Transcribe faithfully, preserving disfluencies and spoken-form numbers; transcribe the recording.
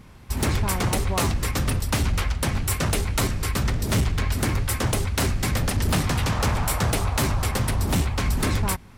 Try as well.